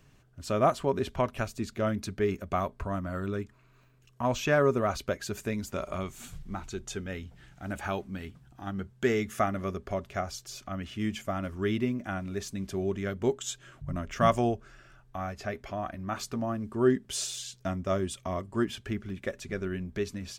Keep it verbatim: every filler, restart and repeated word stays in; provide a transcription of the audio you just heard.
And so that's what this podcast is going to be about primarily. I'll share other aspects of things that have mattered to me and have helped me. I'm a big fan of other podcasts. I'm a huge fan of reading and listening to audiobooks when I travel. I take part in mastermind groups, and those are groups of people who get together in business